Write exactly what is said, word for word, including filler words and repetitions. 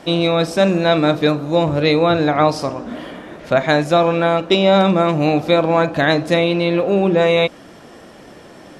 وسلم في الظهر والعصر فحزرنا قيامه في الركعتين الأوليين